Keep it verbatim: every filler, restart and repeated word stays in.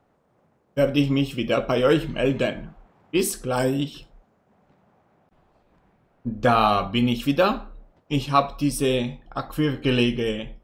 werde ich mich wieder bei euch melden. Bis gleich. Da bin ich wieder. Ich habe diese Aquargelege